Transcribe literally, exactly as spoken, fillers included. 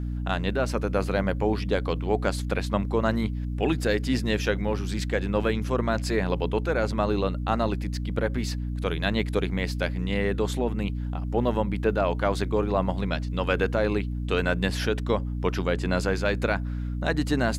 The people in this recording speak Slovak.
a nedá sa teda zrejme použiť ako dôkaz v trestnom konaní. Policajti z nej však môžu získať nové informácie, lebo doteraz mali len analytický prepis, ktorý na niektorých miestach nie je doslovný a ponovom by teda o kauze Gorila mohli mať nové detaily. To je na dnes všetko, počúvajte nás aj zajtra. Nájdete nás